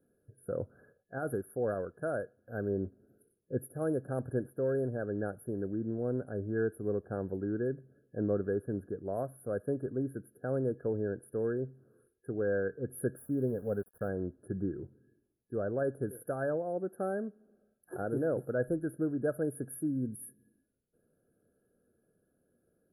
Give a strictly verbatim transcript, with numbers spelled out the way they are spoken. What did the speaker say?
So as a four-hour cut, I mean, it's telling a competent story, and having not seen the Whedon one, I hear it's a little convoluted and motivations get lost. So I think at least it's telling a coherent story to where it's succeeding at what it's trying to do. Do I like his style all the time? I don't know, but I think this movie definitely succeeds